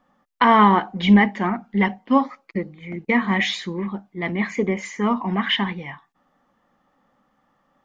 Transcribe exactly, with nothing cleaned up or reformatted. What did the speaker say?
À du matin, la porte du garage s'ouvre, la Mercedes sort en marche arrière.